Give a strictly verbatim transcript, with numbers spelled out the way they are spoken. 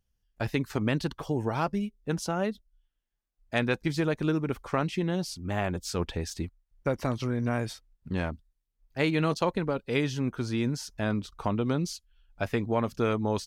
I think, fermented kohlrabi inside. And that gives you like a little bit of crunchiness. Man, it's so tasty. That sounds really nice. Yeah. Hey, you know, talking about Asian cuisines and condiments, I think one of the most